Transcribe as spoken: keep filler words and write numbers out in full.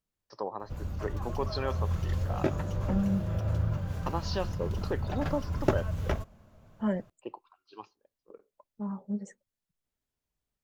人とお話してすごい居心地の良さっていうか、うん、話しやすさ、特にこのタスクとかやって、はい、結構感じますね。それあ、ほんですか。